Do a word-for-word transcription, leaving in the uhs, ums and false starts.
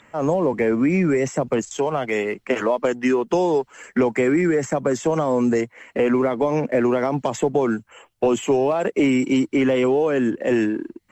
No, lo que vive esa persona que, que lo ha perdido todo, lo que vive esa persona donde el huracán, el huracán pasó por, por su hogar y, y, y le llevó el, el,